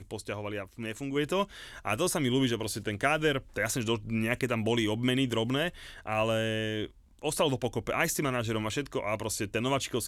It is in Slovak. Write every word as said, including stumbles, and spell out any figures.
posťahovali a nefunguje to. A to sa mi ľúbi, že proste ten káder, to jasne, že nejaké tam boli obmeny drobné, ale ostalo to pokope aj s tým manažerom a všetko a proste ten nováčikovský